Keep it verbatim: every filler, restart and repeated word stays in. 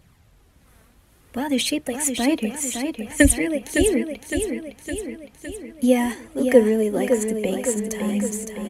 Wow, they're shaped like wow, spiders. Shaped like spiders. It's really cute. It's really cute. Yeah, Luca yeah, really likes to bake sometimes.